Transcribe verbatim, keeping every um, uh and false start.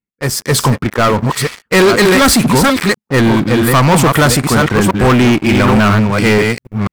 es, es complicado. El, el clásico, el, el, el famoso clásico entre el Poli y la UNAM, que